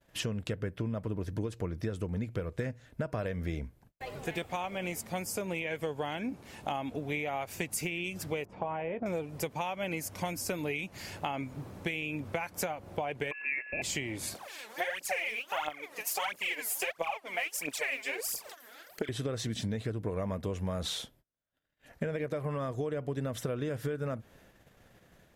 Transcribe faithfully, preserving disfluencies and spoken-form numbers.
και απαιτούν από τον Πρωθυπουργό της Πολιτείας, Ντομινίκ Περοτέ, να παρέμβει. The department is constantly overrun. Um, we are fatigued, we're tired, and the department is constantly um, being backed up by bed issues. Verity, um, it's time for you to step up and make some changes. Περισσότερα στη συνέχεια του προγράμματός μας. Ένα δεκατάχρονο αγόρι από την Αυστραλία φέρεται να